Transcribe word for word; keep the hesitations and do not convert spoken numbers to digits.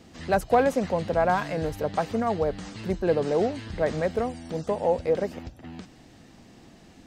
las cuales encontrará en nuestra página web doble u doble u doble u punto ride metro punto org.